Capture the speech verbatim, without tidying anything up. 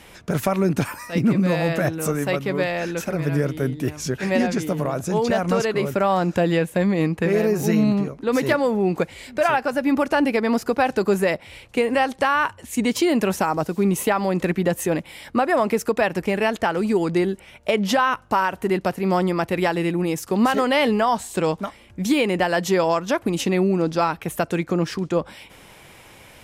per farlo entrare sai in un bello, nuovo pezzo di sai Bad che Bunny. Bello, sarebbe che divertentissimo. Io ci sto provando. O un attore dei Frontalier, sai in mente? Per esempio. Mm, lo mettiamo sì. ovunque. Però sì. la cosa più importante che abbiamo scoperto cos'è? Che in realtà si decide entro sabato, quindi siamo in trepidazione. Ma abbiamo anche scoperto che in realtà lo yodel è già parte del patrimonio immateriale dell'UNESCO, ma sì. non è il nostro. No. Viene dalla Georgia, quindi ce n'è uno già che è stato riconosciuto